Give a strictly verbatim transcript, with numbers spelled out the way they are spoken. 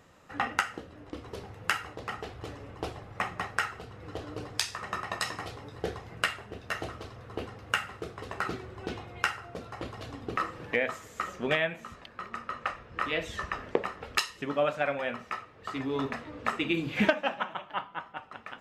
Yes, Bung Ens. Yes. Sibuk apa sekarang, Bung Ens? Sibuk sticking.